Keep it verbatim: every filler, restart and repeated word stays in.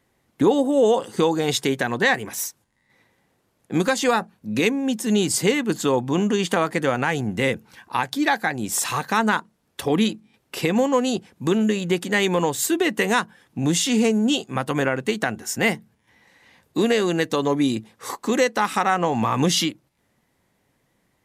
両方を表現していたのであります。昔は厳密に生物を分類したわけではないんで、明らかに魚、鳥、獣に分類できないものすべてが虫編にまとめられていたんですね。うねうねと伸び膨れた腹のマムシ、